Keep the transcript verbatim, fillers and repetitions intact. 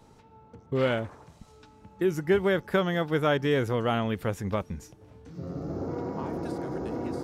Where? It's a good way of coming up with ideas while randomly pressing buttons.